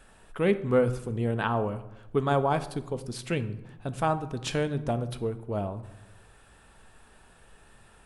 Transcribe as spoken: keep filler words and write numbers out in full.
Great mirth for near an hour, when my wife took off the string and found that the churn had done its work well.